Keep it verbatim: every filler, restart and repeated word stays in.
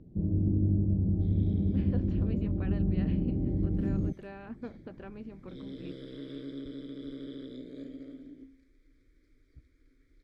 Otra misión para el viaje. Otra, otra, otra misión por cumplir.